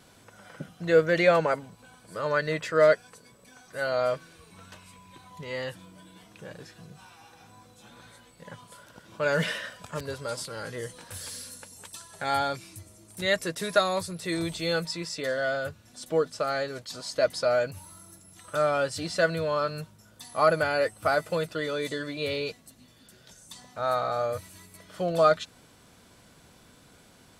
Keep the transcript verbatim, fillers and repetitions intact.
do a video on my on my new truck. Uh, yeah, guys. Yeah, whatever. I'm just messing around here. Uh, yeah, it's a two thousand two G M C Sierra Sport Side, which is a step side. Uh, Z seventy-one automatic, five point three liter V eight. Uh, full luxury.